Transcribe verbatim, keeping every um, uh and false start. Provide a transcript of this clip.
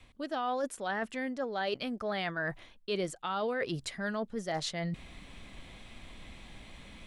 With all its laughter and delight and glamour, it is our eternal possession.